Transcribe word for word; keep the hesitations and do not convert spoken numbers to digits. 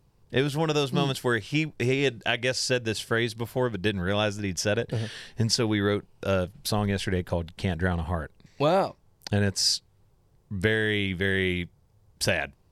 It was one of those moments where he, he had, I guess, said this phrase before, but didn't realize that he'd said it. Uh-huh. And so we wrote a song yesterday called Can't Drown a Heart. Wow. And it's very, very sad.